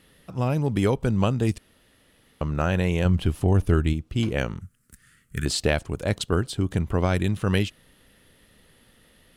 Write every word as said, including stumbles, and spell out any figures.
The line will be open Monday from nine a.m. to four thirty p.m. It is staffed with experts who can provide information